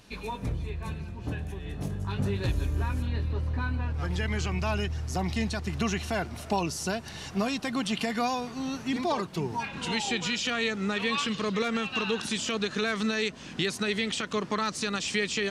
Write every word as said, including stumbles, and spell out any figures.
Chłopi przyjechali z Puszczy, Andrzej Lepek. Dla mnie jest to skandal. Będziemy żądali zamknięcia tych dużych ferm w Polsce, no i tego dzikiego y, importu. Oczywiście dzisiaj największym problemem w produkcji trzody chlewnej jest największa korporacja na świecie.